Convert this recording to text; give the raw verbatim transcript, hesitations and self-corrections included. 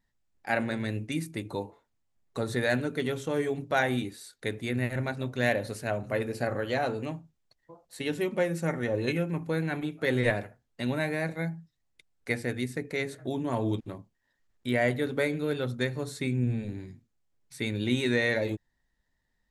armamentístico, considerando que yo soy un país que tiene armas nucleares, o sea, un país desarrollado, ¿no? Si yo soy un país desarrollado y ellos me pueden a mí pelear en una guerra que se dice que es uno a uno, y a ellos vengo y los dejo sin, sin líder, hay